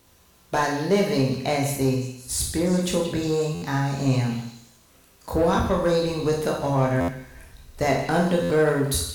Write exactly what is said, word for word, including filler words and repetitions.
by living as the spiritual being I am, cooperating with the order that undergirds